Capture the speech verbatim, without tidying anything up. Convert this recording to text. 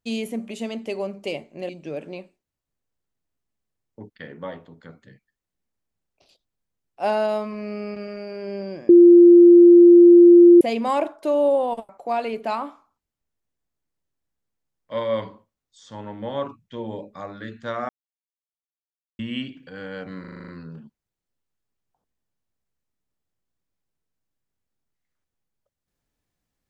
semplicemente con te nei giorni. Ok, vai, tocca a te. Ehm, sei morto a quale età? Uh, sono morto all'età di ehm,